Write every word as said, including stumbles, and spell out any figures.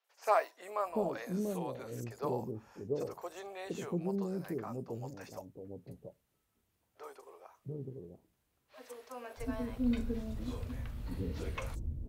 さあ今の演奏ですけど、ちょっと個人練習をもっとじゃないかと思った人、どういうところがどういうところが音を間違えない。そうね。それから